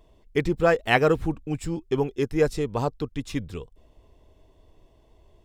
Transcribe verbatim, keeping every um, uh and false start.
এটি প্রায় এগারো ফুট উঁচু এবং এতে আছে বাহাত্তরটি ছিদ্র